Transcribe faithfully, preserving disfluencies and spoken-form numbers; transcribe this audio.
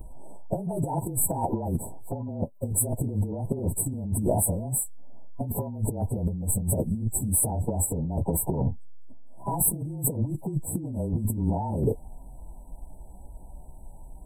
owned by Doctor Scott Wright, former executive director of T M D F A S and former director of admissions at U T Southwestern Medical School. Ask Me Here is a weekly Q and A we do live